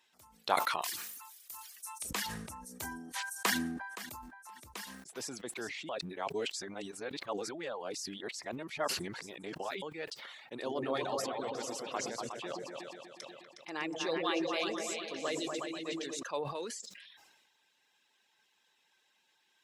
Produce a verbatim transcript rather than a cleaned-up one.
dot com. This is Victor Sheila in Illinois, and also this is podcast with Jill. And I'm Jill Wine-Banks, delighted to be Victor's co-host.